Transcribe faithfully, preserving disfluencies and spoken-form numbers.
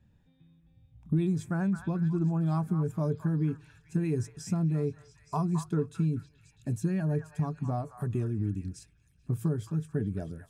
Greetings, friends. Welcome to the morning offering with Father Kirby. Today is Sunday, August thirteenth, and today I'd like to talk about our daily readings. But first, let's pray together.